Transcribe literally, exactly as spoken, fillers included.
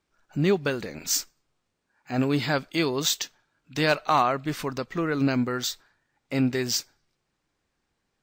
new buildings. And we have used there are before the plural numbers in this